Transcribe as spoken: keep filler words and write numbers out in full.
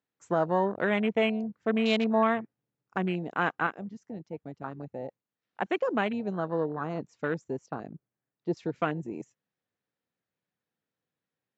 level or anything for me anymore. I mean, I, I I'm just gonna take my time with it. I think I might even level Alliance first this time, just for funsies.